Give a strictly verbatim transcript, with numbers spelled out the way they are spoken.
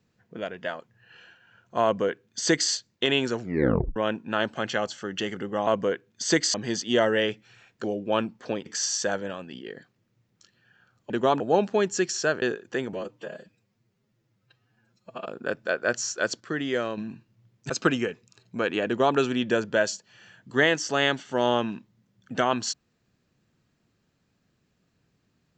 without a doubt. Uh, but six innings of run, nine punch-outs for Jacob deGrom. But six, um, his E R A go one point seven on the year. deGrom one point six seven. Think about that. Uh, that that that's that's pretty um that's pretty good. But yeah, deGrom does what he does best. Grand slam from Dom.